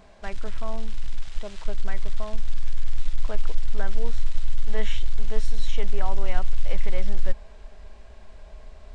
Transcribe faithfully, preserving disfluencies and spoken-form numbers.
microphone, double click microphone, click levels. This sh this is, should be all the way up. If it isn't, then